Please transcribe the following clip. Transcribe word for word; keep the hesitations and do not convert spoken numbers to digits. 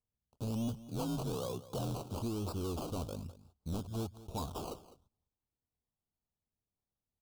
M one zero zero zero seven, Network Plus.